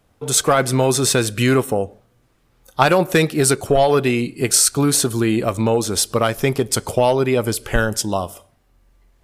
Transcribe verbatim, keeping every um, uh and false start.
describes Moses as beautiful, I don't think is a quality exclusively of Moses, but I think it's a quality of his parents' love.